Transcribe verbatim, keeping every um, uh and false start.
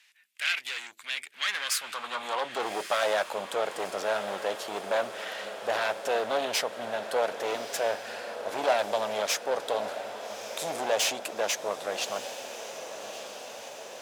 Tárgyaljuk meg, majdnem azt mondtam, hogy ami a labdarúgó pályákon történt az elmúlt egy hétben, de hát nagyon sok minden történt a világban, ami a sporton kívül esik, de a sportra is nagy.